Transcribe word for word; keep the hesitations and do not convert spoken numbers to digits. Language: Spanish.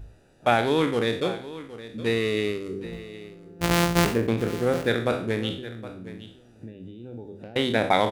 pago el boleto de, de concierto que va a hacer Bad Bunny en Medellín o Bogotá y la pago